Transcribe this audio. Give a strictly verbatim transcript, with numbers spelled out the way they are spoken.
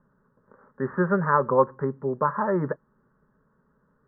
This isn't how God's people behave.